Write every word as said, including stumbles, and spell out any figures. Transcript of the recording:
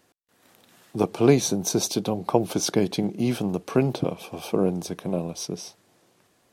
The police insisted on confiscating even the printer for forensic analysis.